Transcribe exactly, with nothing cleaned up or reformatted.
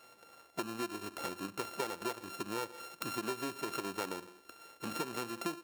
au milieu des épreuves. Il perçoit la gloire du Seigneur qui s'est levé sur Jérusalem. Nous sommes invités